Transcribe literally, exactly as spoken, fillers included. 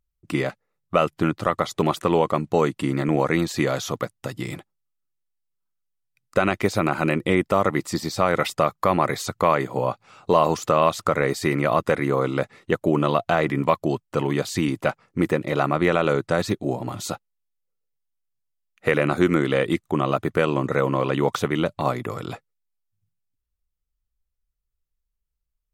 välttynyt rakastumasta luokan poikiin ja nuoriin sijaisopettajiin. Tänä kesänä hänen ei tarvitsisi sairastaa kamarissa kaihoa, laahustaa askareisiin ja aterioille ja kuunnella äidin vakuutteluja siitä, miten elämä vielä löytäisi uomansa. Helena hymyilee ikkunan läpi pellon reunoilla juokseville aidoille.